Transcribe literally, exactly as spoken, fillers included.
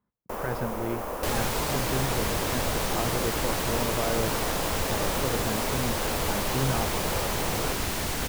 presently have symptoms or tested positive for coronavirus or COVID nineteen, I do not